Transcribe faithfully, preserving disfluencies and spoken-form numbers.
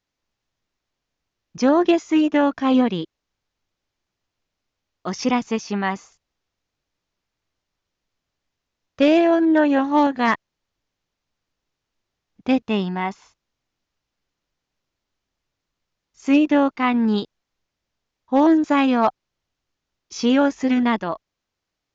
上下水道課よりお知らせします。低温の予報が出ています。水道管に保温剤を使用するなど